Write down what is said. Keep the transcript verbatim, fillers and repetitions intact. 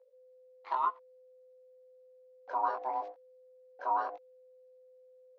Co-op. Cooperative. Co-op.